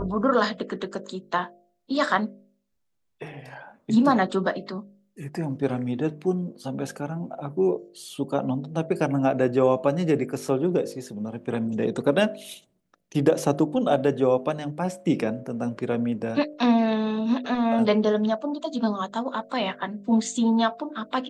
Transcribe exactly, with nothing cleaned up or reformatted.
Borobudur lah deket-deket kita. Iya kan? Iya. Gimana itu, coba itu? Itu yang piramida pun sampai sekarang aku suka nonton, tapi karena nggak ada jawabannya jadi kesel juga sih sebenarnya piramida itu. Karena tidak satu pun ada jawaban yang pasti kan tentang piramida. Mm-mm, mm-mm. Dan dalamnya pun kita juga nggak tahu apa ya kan. Fungsinya pun apa